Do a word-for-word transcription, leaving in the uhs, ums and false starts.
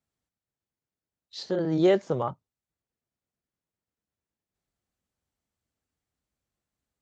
是椰子吗？